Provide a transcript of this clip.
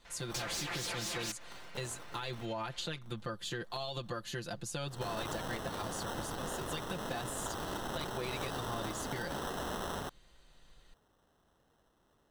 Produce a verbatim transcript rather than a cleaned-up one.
So the past two Christmases is I've watched like the Berkshire, all the Berkshire's episodes while I decorate the house for Christmas. It's like the best like way to get in the holiday spirit.